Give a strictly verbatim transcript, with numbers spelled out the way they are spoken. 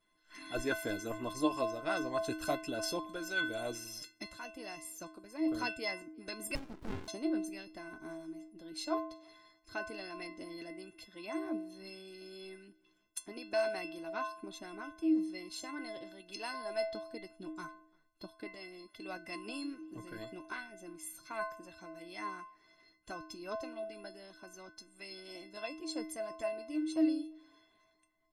אז יפה, אז אנחנו נחזור חזרה, אז אמרת שהתחלת לעסוק בזה, ואז... התחלתי לעסוק בזה, התחלתי אז, במסגרת השני, במסגרת הדרישות, התחלתי ללמד ילדים קריאה, ואני באה מהגיל הרך, כמו שאמרתי, ושם אני רגילה ללמד תוך כדי תנועה. תוך כדי, כאילו הגנים, okay. זה תנועה, זה משחק, זה חוויה, את האותיות הם לומדים בדרך הזאת, ו- וראיתי שאצל התלמידים שלי,